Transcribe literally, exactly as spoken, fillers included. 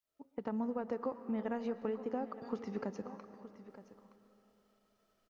Eta modu bateko migrazio politikak justifikatzeko.